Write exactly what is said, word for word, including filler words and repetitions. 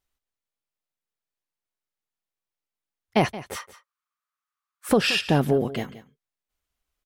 ett. Första vågen.